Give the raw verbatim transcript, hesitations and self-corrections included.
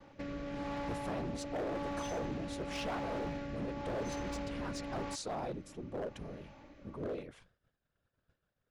defends all the colonies of Shadow when it does its task outside its laboratory, the grave.